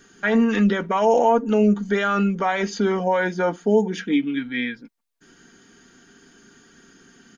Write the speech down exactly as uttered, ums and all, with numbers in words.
Allein in der Bauordnung wären weiße Häuser vorgeschrieben gewesen.